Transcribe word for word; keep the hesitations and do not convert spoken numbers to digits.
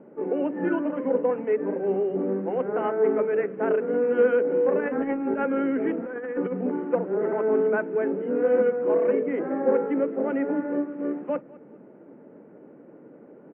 Aussi l'autre jour dans le métro, entassé comme des sardines, près d'une dame, j'étais debout lorsque j'entendis ma voisine crier, pour qui me prenez-vous?